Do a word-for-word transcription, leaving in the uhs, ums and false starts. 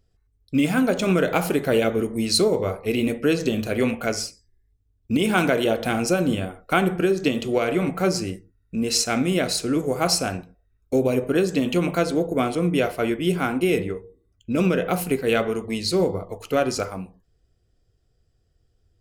Nihanga kyo muri Afrika ya burugwizoba erine president ari omukazi. Nihanga lya Tanzania kandi president wari omukazi ni Samia Suluhu Hassan obari president omukazi wokubanza omu byafayo bihanga eryo no muri Afrika ya burugwizoba okutwariza hamwe.